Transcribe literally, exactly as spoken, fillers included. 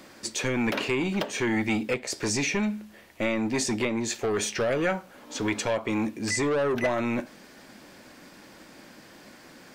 Turn the key to the X position, and this again is for Australia, so we type in zero one